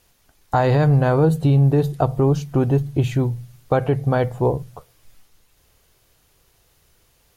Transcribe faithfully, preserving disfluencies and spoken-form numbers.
I have never seen this approach to this issue, but it might work.